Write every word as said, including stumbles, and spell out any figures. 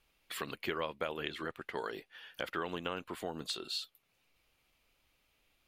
from the Kirov Ballet's repertory after only nine performances.